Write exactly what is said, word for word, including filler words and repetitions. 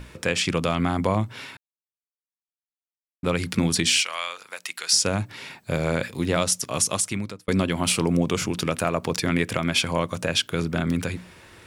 teljes irodalmába, de a hipnózissal vetik össze. Ugye azt, azt, azt kimutatva, hogy nagyon hasonló módosult tudatállapot jön létre a mesehallgatás közben, mint a